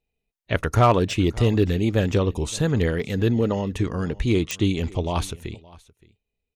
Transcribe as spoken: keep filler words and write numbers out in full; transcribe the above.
After college, he attended an evangelical seminary and then went on to earn a P H D in philosophy.